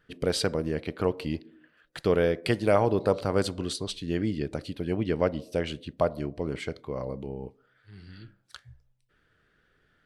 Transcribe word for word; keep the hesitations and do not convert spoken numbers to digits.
pre seba nejaké kroky, ktoré keď náhodou tam tá vec v budúcnosti nevyjde, tak ti to nebude vadiť tak, že ti padne úplne všetko, alebo...